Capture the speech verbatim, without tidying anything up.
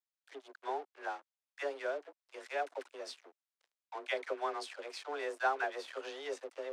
Uniquement la période des réappropriations. En quelques mois d'insurrection, les armes avaient surgi et s'étaient